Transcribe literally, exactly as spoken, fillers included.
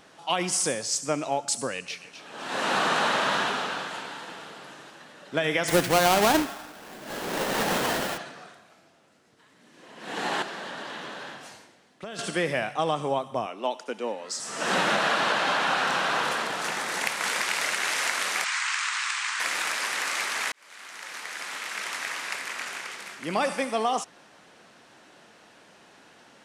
ISIS than Oxbridge. Let you guess which way I went? Pleasure to be here. Allahu Akbar. Lock the doors. You might think the last